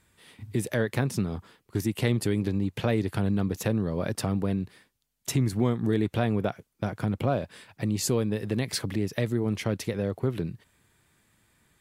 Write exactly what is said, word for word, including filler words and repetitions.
is Eric Cantona, because he came to England and he played a kind of number ten role at a time when teams weren't really playing with that, that kind of player. And you saw in the, the next couple of years, everyone tried to get their equivalent.